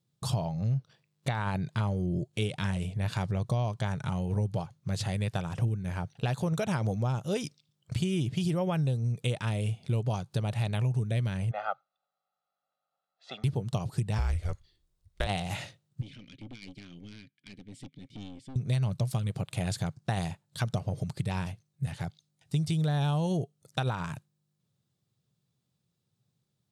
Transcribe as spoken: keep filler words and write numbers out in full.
ของการเอา เอ ไอ นะครับแล้วก็การเอาโรบอทมาใช้ในตลาดหุ้นนะครับหลายคนก็ถามผมว่าเอ้ยพี่พี่คิดว่าวันหนึ่ง เอ ไอ โรบอทจะมาแทนนักลงทุนได้ไหมนะครับสิ่งที่ผมตอบคือได้ครับแต่มีคำอธิบายยาวมากอาจจะเป็นสิบนาทีซึ่งแน่นอนต้องฟังในพอดแคสต์ครับแต่คำตอบของผมคือได้นะครับจริงๆแล้วตลาด